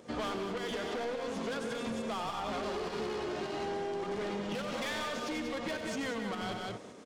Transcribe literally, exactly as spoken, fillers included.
Fun wear your clothes, dress in style. But when your gal's teeth forgets you, my